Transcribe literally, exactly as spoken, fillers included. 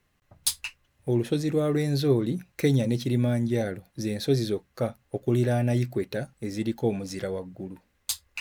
Olusozi lwa Rwenzori, Kenya ne Kilimanjaro ze nsozi zokka okuliraana Equator eziriko omuzira waggulu.